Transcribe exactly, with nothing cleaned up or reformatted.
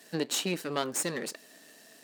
and the chief among sinners.